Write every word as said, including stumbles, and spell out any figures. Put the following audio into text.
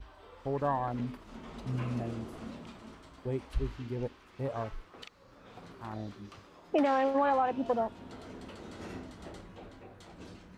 hold on and wait till we can give it hit our time. You know, and what a lot of people don't